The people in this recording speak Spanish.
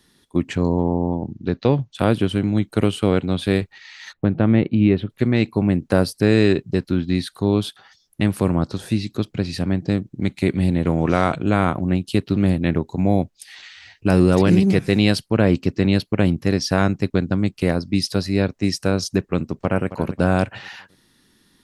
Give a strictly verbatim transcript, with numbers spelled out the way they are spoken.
escucho de todo, ¿sabes? Yo soy muy crossover, no sé, cuéntame, y eso que me comentaste de, de tus discos en formatos físicos, precisamente me, que me generó la, la, una inquietud, me generó como la duda, Sí, bueno, ¿y qué dime. tenías por ahí? ¿Qué tenías por ahí interesante? Cuéntame qué has visto así de artistas de pronto para recordar.